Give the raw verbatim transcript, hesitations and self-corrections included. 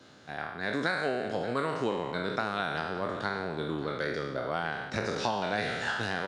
นะทุกท่านคงผมคงไม่ต้องทวนผลการเลือกตั้งแล้วนะเพราะว่าทุกท่านคงจะดูกันไปจนแบบว่าแทบจะท่องกันได้นะฮะ